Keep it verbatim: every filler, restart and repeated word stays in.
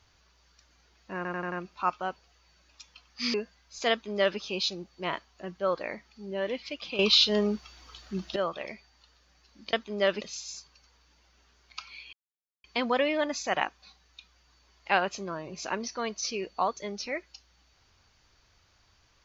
um, pop-up. Set up the notification mat uh, builder. Notification builder. Set up the notifications. And what do we want to set up? Oh, it's annoying. So I'm just going to Alt Enter.